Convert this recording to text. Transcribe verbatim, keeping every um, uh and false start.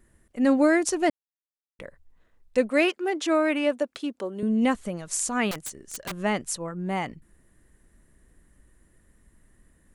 In the words of a narrator, the great majority of the people knew nothing of sciences, events, or men.